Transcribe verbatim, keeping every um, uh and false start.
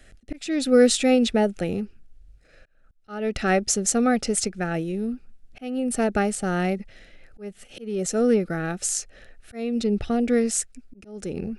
The pictures were a strange medley. Autotypes of some artistic value, hanging side by side with hideous oleographs, framed in ponderous gilding.